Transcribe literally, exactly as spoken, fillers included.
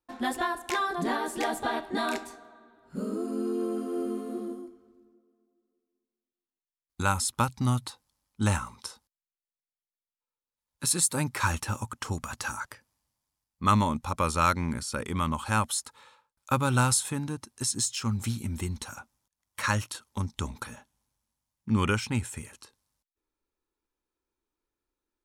Last but not, last, last but not. Ooh. Last but not lernt. Es ist ein kalter Oktobertag. Mama und Papa sagen, es sei immer noch Herbst, aber Lars findet, es ist schon wie im Winter. Kalt und dunkel. Nur der Schnee fehlt.